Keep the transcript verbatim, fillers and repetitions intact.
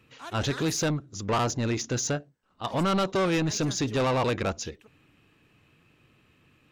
A řekl jsem, zbláznili jste se? A ona na to, jen jsem si dělala legraci.